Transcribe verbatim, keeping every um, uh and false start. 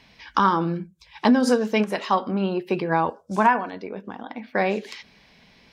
Um, and those are the things that help me figure out what I want to do with my life, right?